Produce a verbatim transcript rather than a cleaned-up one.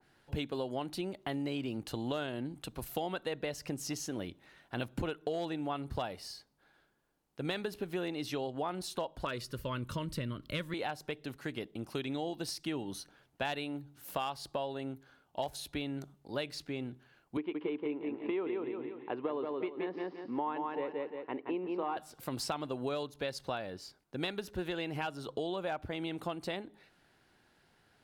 People are wanting and needing to learn to perform at their best consistently and have put it all in one place. The Members Pavilion is your one-stop place to find content on every aspect of cricket, including all the skills, batting, fast bowling, off-spin, leg spin, wicket-keeping and fielding, as well as fitness, mindset and insights from some of the world's best players. The Members Pavilion houses all of our premium content